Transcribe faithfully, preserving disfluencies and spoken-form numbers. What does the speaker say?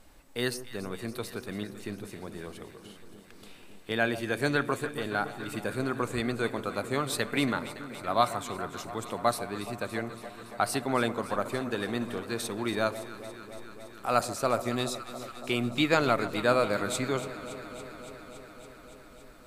es de novecientos trece mil ciento cincuenta y dos euros. En la, licitación del en la licitación del procedimiento de contratación se prima la baja sobre el presupuesto base de licitación, así como la incorporación de elementos de seguridad a las instalaciones que impidan la retirada de residuos